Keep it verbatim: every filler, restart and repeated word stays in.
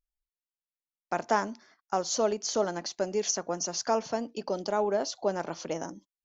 Per tant, els sòlids solen expandir-se quan s'escalfen i contraure's quan es refreden.